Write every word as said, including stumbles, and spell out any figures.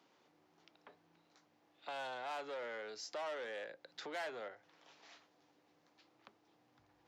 another story together.